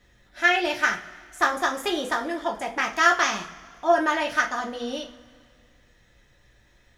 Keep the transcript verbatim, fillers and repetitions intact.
ให้เลยค่ะสองสองสี่ สองหนึ่งหก เจ็ดแปดเก้าแปดโอนมาเลยค่ะตอนนี้